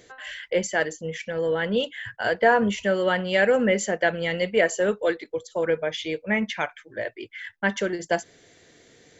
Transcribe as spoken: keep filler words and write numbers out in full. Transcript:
ეს არის მნიშვნელოვანი და მნიშვნელოვანია, რომ ეს ადამიანები ასევე პოლიტიკურ ცხოვრებაში იყვნენ ჩართულები. მათ შორის